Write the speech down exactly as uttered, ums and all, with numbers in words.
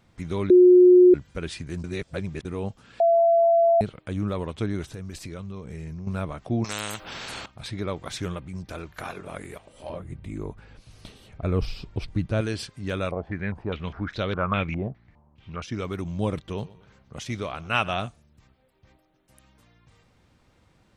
pidió el presidente de Banímetro. Hay un laboratorio que está investigando en una vacuna, así que la ocasión la pinta el Calva. Y, oh, tío, a los hospitales y a las residencias no fuiste a ver a nadie, no has ido a ver un muerto, no has ido a nada.